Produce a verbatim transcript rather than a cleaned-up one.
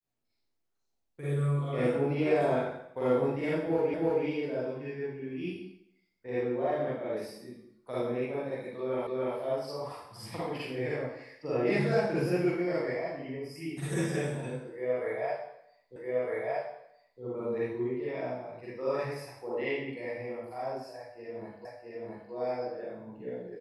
Pero, a ver, Algún día, por algún tiempo vi la W W E, pero igual me pareció, cuando me di cuenta que todo era, todo era falso, o sea, mucho me dijo, todavía estás pensando que era real, y yo sí, pensé en el momento que era real, que era real, pero cuando descubrí que, que todas esas polémicas eran falsas, que eran, que eran actuadas, ya como que